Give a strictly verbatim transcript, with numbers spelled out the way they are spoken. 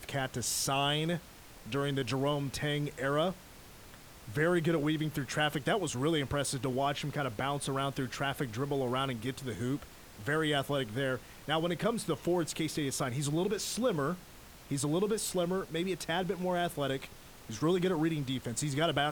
cat to sign during the Jerome Tang era. Very good at weaving through traffic. That was really impressive to watch him kind of bounce around through traffic, dribble around, and get to the hoop. Very athletic there. Now, when it comes to the forwards K-State has signed, he's a little bit slimmer. He's a little bit slimmer, maybe a tad bit more athletic. He's really good at reading defense. He's got a